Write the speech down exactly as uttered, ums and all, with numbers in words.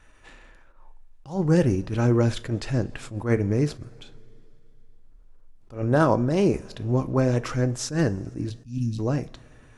Already did I rest content from great amazement, but am now amazed in what way I transcend these beams of light.